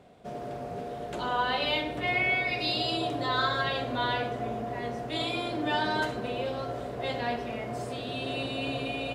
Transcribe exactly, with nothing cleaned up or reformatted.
I am thirty-nine, my dream has been revealed, and I can't see